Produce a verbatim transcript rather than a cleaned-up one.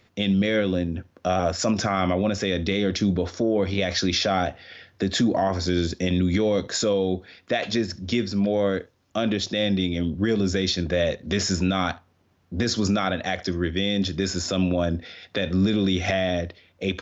in Maryland uh, sometime, I want to say a day or two before he actually shot the two officers in New York. So that just gives more understanding and realization that this is not, this was not an act of revenge. This is someone that literally had a